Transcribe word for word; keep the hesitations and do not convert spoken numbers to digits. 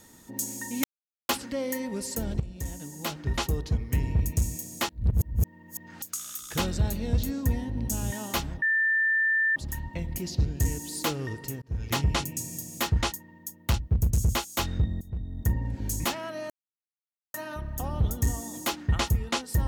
Yesterday was sunny and wonderful to me, 'cause I held you in my arms and kissed your lips so tenderly. Now that I'm out all alone, I'm feeling so